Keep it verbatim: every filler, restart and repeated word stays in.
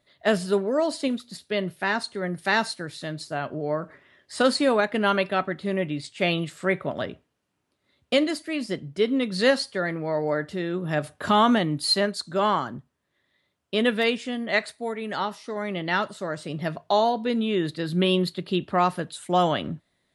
As the world seems to spin faster and faster since that war, socioeconomic opportunities change frequently. Industries that didn't exist during World War Two have come and since gone. Innovation, exporting, offshoring, and outsourcing have all been used as means to keep profits flowing.